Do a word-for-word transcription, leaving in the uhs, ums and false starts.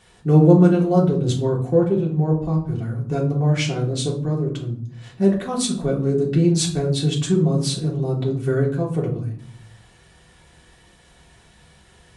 No woman in London is more courted and more popular than the Marchioness of Brotherton, and consequently the Dean spends his two months in London very comfortably.